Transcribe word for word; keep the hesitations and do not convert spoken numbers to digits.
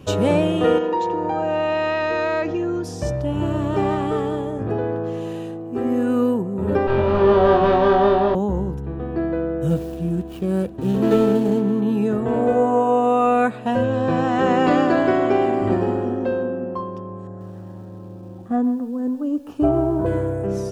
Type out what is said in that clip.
changed where you stand. You hold the future in your hand, and when we kiss,